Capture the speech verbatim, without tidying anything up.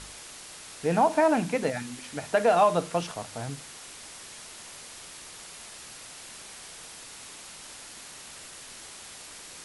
لان هو فعلا كده يعني، مش محتاجه اقعد اتفشخر، فاهم؟